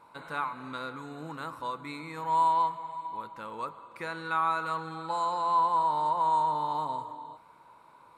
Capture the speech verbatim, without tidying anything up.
تعملون خبيرا وتوكل على الله